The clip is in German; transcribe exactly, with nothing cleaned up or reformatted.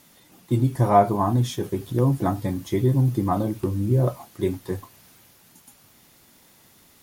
Die nicaraguanische Regierung verlangte eine Entschädigung, die Manuel Bonilla ablehnte.